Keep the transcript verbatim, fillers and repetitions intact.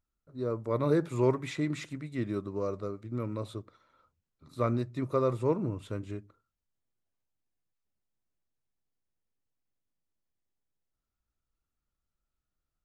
Ya bana hep zor bir şeymiş gibi geliyordu bu arada. Bilmiyorum nasıl. Zannettiğim kadar zor mu sence?